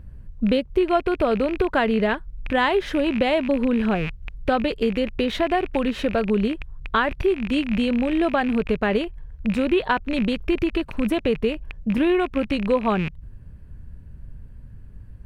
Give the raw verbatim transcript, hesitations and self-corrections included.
ব্যক্তিগত তদন্তকারীরা প্রায়শই ব্যয়বহুল হয়, তবে এদের পেশাদার পরিষেবাগুলি আর্থিক দিক দিয়ে মূল্যবান হতে পারে যদি আপনি ব্যক্তিটিকে খুঁজে পেতে দৃঢ়প্রতিজ্ঞ হন।